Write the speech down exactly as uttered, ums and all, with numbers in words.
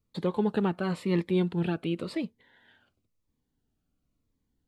Nosotros como que matar así el tiempo un ratito, sí.